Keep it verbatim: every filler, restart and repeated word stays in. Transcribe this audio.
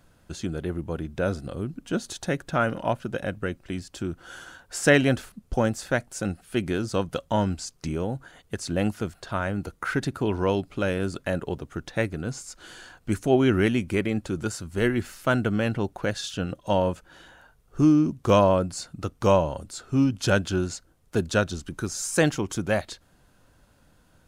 assume that everybody does know, but just take time after the ad break, please, to salient points, facts and figures of the arms deal, its length of time, the critical role players and or the protagonists, before we really get into this very fundamental question of who guards the guards, who judges the judges, because central to that